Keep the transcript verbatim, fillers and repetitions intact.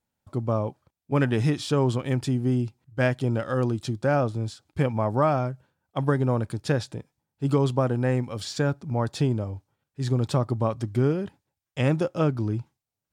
about one of the hit shows on M T V back in the early two thousands, Pimp My Ride, I'm bringing on a contestant. He goes by the name of Seth Martino. He's going to talk about the good and the ugly